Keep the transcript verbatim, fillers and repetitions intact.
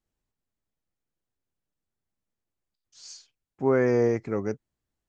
S- Pues creo que